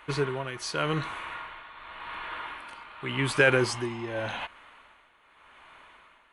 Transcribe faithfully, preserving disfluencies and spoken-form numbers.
Visit one eighty-seven. We use that as the uh,